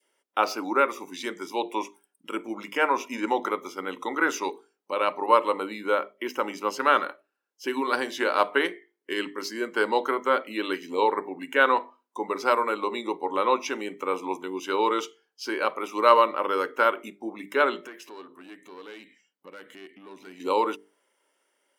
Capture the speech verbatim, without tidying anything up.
asegurar suficientes votos republicanos y demócratas en el Congreso para aprobar la medida esta misma semana. Según la agencia A P, el presidente demócrata y el legislador republicano conversaron el domingo por la noche mientras los negociadores se apresuraban a redactar y publicar el texto del proyecto de ley para que los legisladores